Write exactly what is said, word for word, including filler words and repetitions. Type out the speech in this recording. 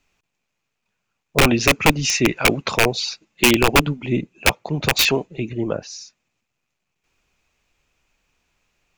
On les applaudissait à outrance, et ils redoublaient leurs contorsions et grimaces.